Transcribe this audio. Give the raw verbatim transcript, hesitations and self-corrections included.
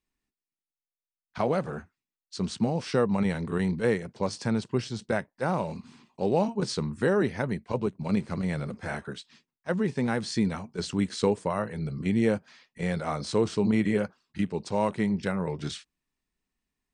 However, some small sharp money on Green Bay at plus ten has pushed us back down, along with some very heavy public money coming in on the Packers. Everything I've seen out this week so far in the media and on social media, people talking, general just